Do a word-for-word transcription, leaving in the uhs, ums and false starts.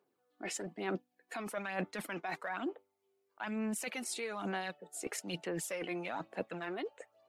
or something. I come from a different background. I'm second stew on a six meter sailing yacht at the moment.